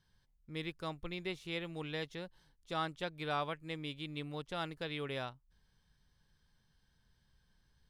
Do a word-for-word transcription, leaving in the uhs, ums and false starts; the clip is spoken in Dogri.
मेरी कंपनी दे शेयर मुल्लै च चानचक्क गिरावट ने मिगी निम्मो-झान करी ओड़ेआ।